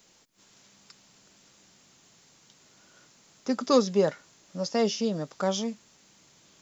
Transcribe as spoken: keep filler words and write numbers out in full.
ты кто сбер настоящее имя покажи